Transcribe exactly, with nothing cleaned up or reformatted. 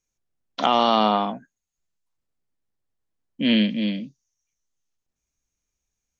啊，嗯嗯